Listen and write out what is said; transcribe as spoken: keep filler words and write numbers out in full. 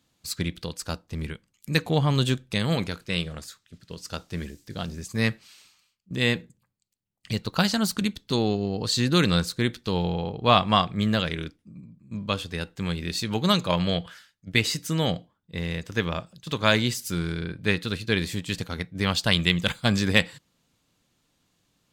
スクリプトを使ってみる。で、後半のじゅっけんを逆転営業のスクリプトを使ってみるって感じですね。で、えっと、会社のスクリプト、指示通りの、ね、スクリプトは、まあ、みんながいる場所でやってもいいですし、僕なんかはもう別室の、えー、例えば、ちょっと会議室で、ちょっと一人で集中してかけ、電話したいんで、みたいな感じで、